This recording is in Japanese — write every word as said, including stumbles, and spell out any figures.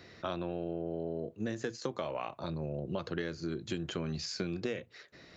あの面接とかはあの、まあ、とりあえず順調に進んで、